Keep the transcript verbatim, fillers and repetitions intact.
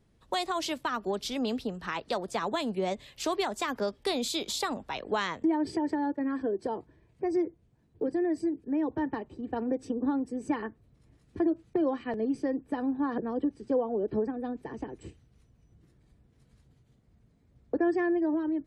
外套是法国知名品牌，要价万元，手表价格更是上百万。要笑笑要跟他合照，但是我真的是没有办法提防的情况之下，他就对我喊了一声脏话，然后就直接往我的头上这样砸下去。我到现在那个画面